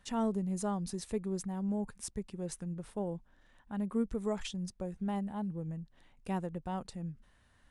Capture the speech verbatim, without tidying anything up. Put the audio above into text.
child in his arms, his figure was now more conspicuous than before, and a group of Russians, both men and women, gathered about him.